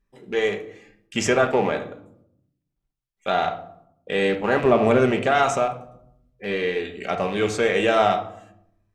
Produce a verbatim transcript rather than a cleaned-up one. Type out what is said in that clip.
de quisiera comer. O sea, eh, por ejemplo, las mujeres de mi casa, eh, hasta donde yo sé, ellas